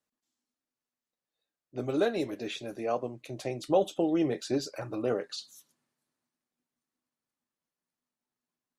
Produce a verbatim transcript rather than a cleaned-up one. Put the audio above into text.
The Millennium edition of the album contains multiple remixes and the lyrics.